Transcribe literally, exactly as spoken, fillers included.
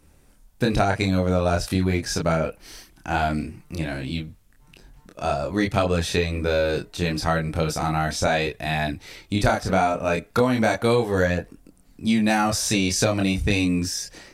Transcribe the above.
been talking over the last few weeks about, um, you know, you uh, republishing the James Harden post on our site, and you talked about like going back over it. You now see so many things